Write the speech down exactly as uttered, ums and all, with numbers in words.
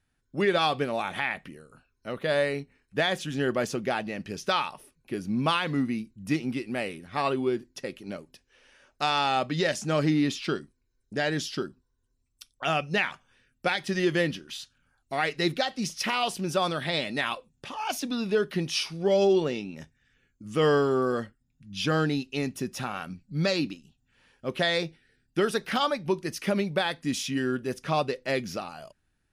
we'd all been a lot happier. Okay? That's the reason everybody's so goddamn pissed off, because my movie didn't get made. Hollywood, take a note. Uh, but yes, no, he is true. That is true. Uh, now, back to the Avengers. All right, they've got these talismans on their hand. Now, possibly they're controlling their journey into time. Maybe. Okay? There's a comic book that's coming back this year that's called The Exile.